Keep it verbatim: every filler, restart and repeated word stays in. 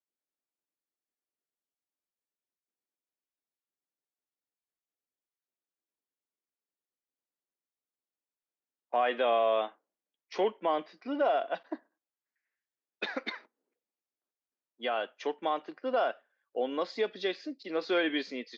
Hayda. Çok mantıklı da. Ya çok mantıklı da onu nasıl yapacaksın ki? Nasıl öyle birisini yetiştireceksin?